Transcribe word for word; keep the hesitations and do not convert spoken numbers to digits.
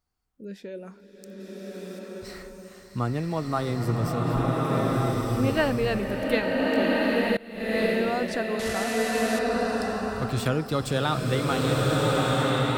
זו שאלה. מעניין מאוד מה יהיה עם זה בסוף. נראה, נראה, נתעדכן. לא עוד שאלו אותך. אוקיי, שאלו אותי עוד שאלה די מעניינת.